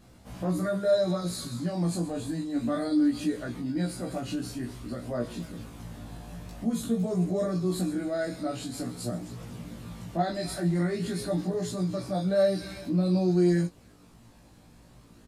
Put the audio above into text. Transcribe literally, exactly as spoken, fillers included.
Поздравляю вас с Днем освобождения Барановичей от немецко-фашистских захватчиков. Пусть любовь к городу согревает наши сердца. Память о героическом прошлом вдохновляет на новые